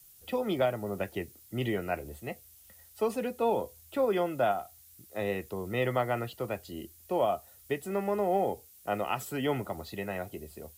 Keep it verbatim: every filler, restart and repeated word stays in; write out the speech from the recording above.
興味があるものだけ見るようになるんですね。そうすると、今日読んだ、えっと、メールマガの人たちとは別のものを、あの、明日読むかもしれないわけですよ。